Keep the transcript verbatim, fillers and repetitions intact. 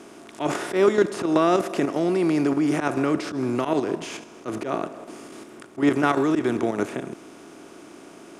A failure to love can only mean that we have no true knowledge of God. We have not really been born of him.